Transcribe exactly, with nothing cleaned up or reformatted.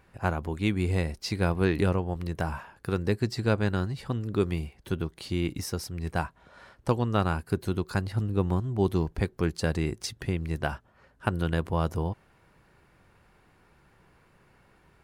알아보기 위해 지갑을 열어봅니다. 그런데 그 지갑에는 현금이 두둑히 있었습니다. 더군다나 그 두둑한 현금은 모두 백 불짜리 지폐입니다. 한눈에 보아도